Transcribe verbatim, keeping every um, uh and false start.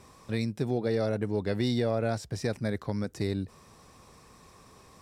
När du inte vågar göra det vågar vi göra. Speciellt när det kommer till